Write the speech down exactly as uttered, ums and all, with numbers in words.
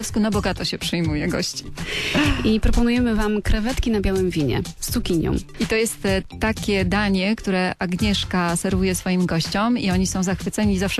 Na bogato się przyjmuje gości. I proponujemy wam krewetki na białym winie z cukinią. I to jest takie danie, które Agnieszka serwuje swoim gościom i oni są zachwyceni, zawsze